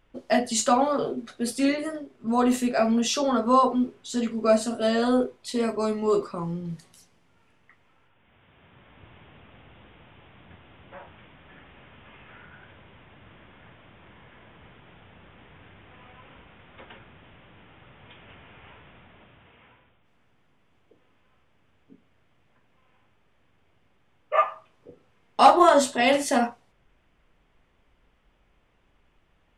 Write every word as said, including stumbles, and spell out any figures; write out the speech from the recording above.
at de stormede Bastillen, hvor de fik ammunition og våben, så de kunne gøre sig rede til at gå imod kongen. Oprøret spredte sig